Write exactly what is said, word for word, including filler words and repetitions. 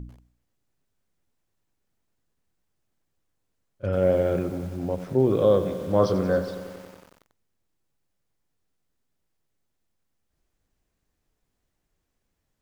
آه، المفروض اه معظم الناس.